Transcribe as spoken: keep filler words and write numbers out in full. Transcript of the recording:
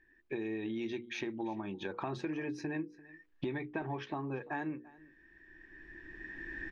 e, yiyecek bir şey bulamayınca. Kanser hücresinin yemekten hoşlandığı en